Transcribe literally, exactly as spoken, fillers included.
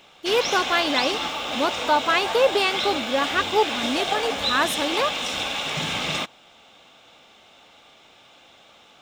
के तपाईँलाई म तपाईँकै ब्याङ्कको ग्राहक हो भन्ने पनि थाहा छैन?